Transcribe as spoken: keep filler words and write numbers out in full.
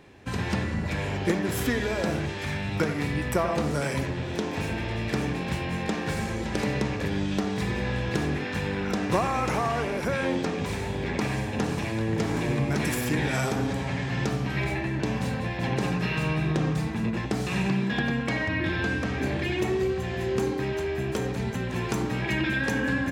In de file ben je niet alleen. Waar ga je heen met die file?